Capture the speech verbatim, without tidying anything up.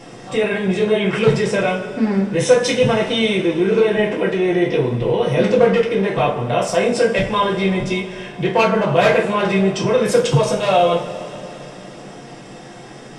నిజంగా యూటిలైజ్ చేశారా? రీసెర్చ్ కి మనకి విడుదలైనటువంటిది ఏదైతే ఉందో హెల్త్ బడ్జెట్ కిందే కాకుండా సైన్స్ అండ్ టెక్నాలజీ నుంచి, డిపార్ట్మెంట్ ఆఫ్ బయోటెక్నాలజీ నుంచి కూడా రీసెర్చ్ కోసంగా